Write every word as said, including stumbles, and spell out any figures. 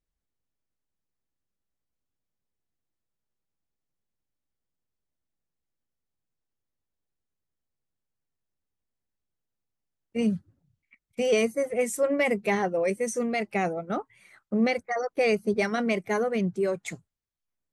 Sí. Sí, ese es, es un mercado, ese es un mercado, ¿no? Un mercado que se llama Mercado veintiocho.